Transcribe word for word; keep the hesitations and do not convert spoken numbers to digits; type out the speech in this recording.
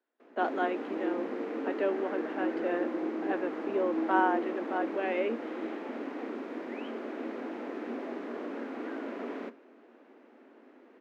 that, like, you know, I don't want her to ever feel bad in a bad way.